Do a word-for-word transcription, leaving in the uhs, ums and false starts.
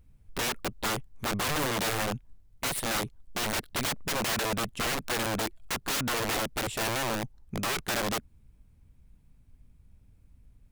ਤੌਰ ਉੱਤੇ ਵਿਭਿੰਨ ਹੁੰਦੇ ਹਨ। ਇਸ ਲਈ ਉਹ ਵਿਅਕਤੀਗਤ ਭੰਡਾਰਾਂ ਦੀ ਚੋਣ ਕਰਨ ਦੀ ਅਕਲ ਦੇਣ ਵਾਲੀ ਪਰੇਸ਼ਾਨੀ ਨੂੰ ਦੂਰ ਕਰਨ ਦੀ